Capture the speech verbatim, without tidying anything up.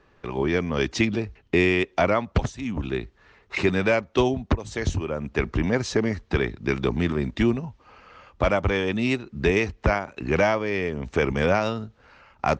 el gobierno de Chile, eh, harán posible generar todo un proceso durante el primer semestre del dos mil veintiuno para prevenir de esta grave enfermedad a